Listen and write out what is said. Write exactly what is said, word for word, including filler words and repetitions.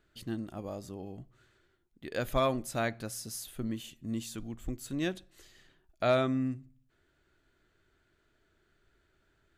aber so die Erfahrung zeigt, dass es für mich nicht so gut funktioniert. Ähm,